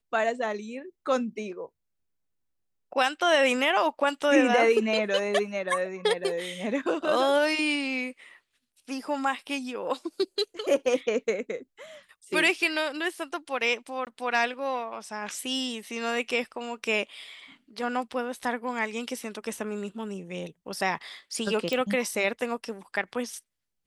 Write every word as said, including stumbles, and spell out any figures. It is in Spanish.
para salir contigo. ¿Cuánto de dinero o cuánto de sí, edad? de dinero, de dinero, de dinero, de dinero. Ay, dijo más que yo. Sí. Pero es que no, no es tanto por, por, por algo, o sea, sí, sino de que es como que yo no puedo estar con alguien que siento que está a mi mismo nivel. O sea, si yo Okay. quiero crecer, tengo que buscar pues